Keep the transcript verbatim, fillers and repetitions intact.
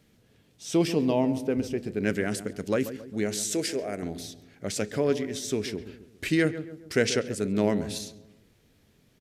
Social norms demonstrated in every aspect of life. We are social animals. Our psychology is social. Peer pressure is enormous.